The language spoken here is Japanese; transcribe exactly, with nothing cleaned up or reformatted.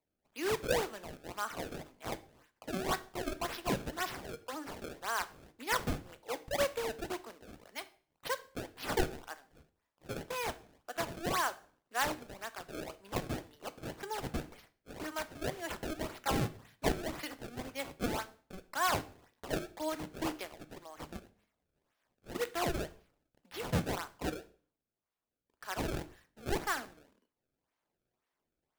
YouTube の生放送にね、こうやって私が話す音声が皆さんに遅れて届くんですよね。ちょっと時差があるんです。それで私はライブの中で皆さんによく質問するんです。週末何をしていますか？何をするつもりですか？が健康についての質問をしている。すると時差があるから皆さん